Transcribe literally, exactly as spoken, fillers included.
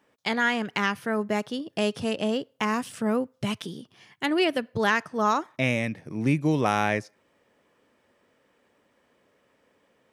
And I am Afro Becky, a k a. Afro Becky. And we are the Black Law and Legal Lies